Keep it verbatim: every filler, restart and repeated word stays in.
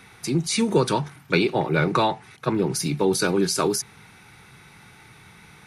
錢超過咗美俄兩個。金融時報上個月首